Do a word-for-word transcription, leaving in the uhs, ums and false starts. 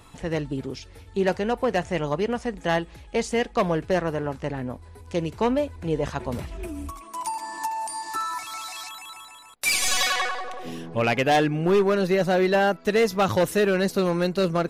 del virus. Y lo que no puede hacer el gobierno central es ser como el perro del hortelano, que ni come ni deja comer. Hola, ¿qué tal? Muy buenos días, Ávila. tres bajo cero en estos momentos marca